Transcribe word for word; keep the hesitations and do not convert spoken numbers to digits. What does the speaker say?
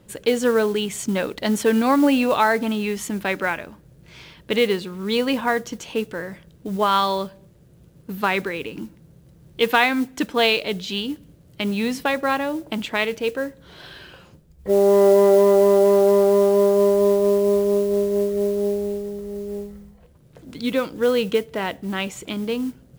is a release note, and so normally you are going to use some vibrato, but it is really hard to taper while vibrating. If I am to play a G and use vibrato and try to taper, you don't really get that nice ending.